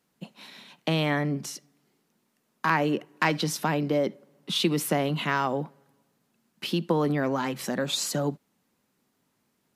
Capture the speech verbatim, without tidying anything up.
And I I just find it, she was saying how people in your life that are so